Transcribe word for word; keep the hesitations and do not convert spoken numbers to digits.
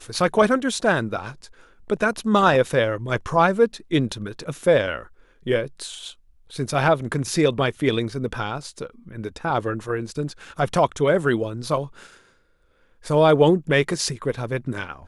office. I quite understand that. But that's my affair, my private, intimate affair. Yet, since I haven't concealed my feelings in the past, in the tavern, for instance, I've talked to everyone, so... So I won't make a secret of it now.